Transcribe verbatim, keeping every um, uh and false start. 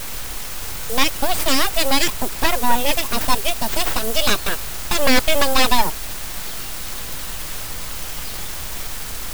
मैं खुश हूँ कि मेरे ऊपर बोलने के असर भी तुझे समझ लाता, तो माफी मंगा दो।